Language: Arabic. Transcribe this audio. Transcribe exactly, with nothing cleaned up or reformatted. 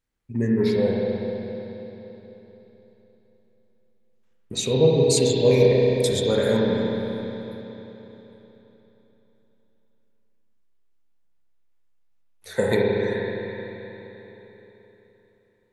منه شويه. بس هو برضه لسه صغير، لسه صغير قوي.